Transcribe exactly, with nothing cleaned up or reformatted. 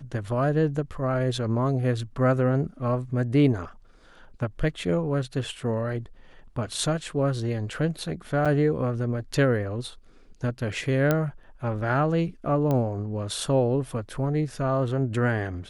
divided the prize among his brethren of Medina. The picture was destroyed, but such was the intrinsic value of the materials that the share of Ali alone was sold for twenty thousand drams.